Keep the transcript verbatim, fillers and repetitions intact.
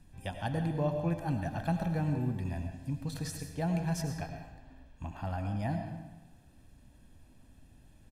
yang ada di bawah kulit Anda akan terganggu dengan impuls listrik yang dihasilkan, menghalanginya